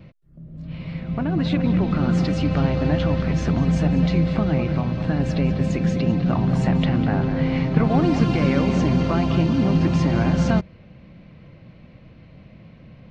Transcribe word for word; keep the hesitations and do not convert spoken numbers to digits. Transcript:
Well, now the shipping forecast as you buy the Met Office at one seven two five on Thursday the sixteenth of September. There are warnings of gales in Viking, Norfolk, Sarah, South